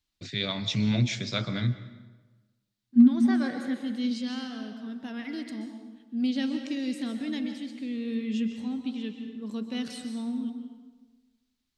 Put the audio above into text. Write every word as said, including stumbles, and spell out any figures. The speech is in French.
Ça fait un petit moment que tu fais ça quand même? Non, ça va, ça fait déjà euh, quand même pas mal de temps. Mais j'avoue que c'est un peu une habitude que je prends puis que je repère souvent.